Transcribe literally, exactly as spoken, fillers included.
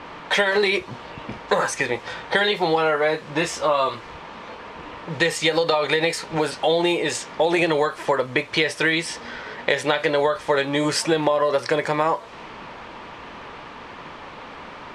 Currently, oh, excuse me. Currently, from what I read, this um, this Yellow Dog Linux was only is only gonna work for the big P S threes. It's not gonna work for the new slim model that's gonna come out.